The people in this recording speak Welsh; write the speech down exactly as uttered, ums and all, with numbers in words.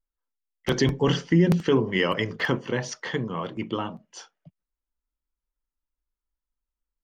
Rydym wrthi yn ffilmio ein cyfres cyngor i blant.